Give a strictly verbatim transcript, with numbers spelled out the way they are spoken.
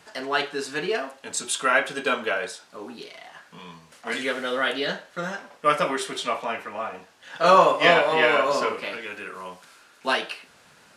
And like this video. And subscribe to the Dumb Guys. Oh yeah. Mm. Do you have another idea for that? No, I thought we were switching off line for line. Oh, yeah, oh, oh, yeah. Oh, so okay. I did it wrong. Like.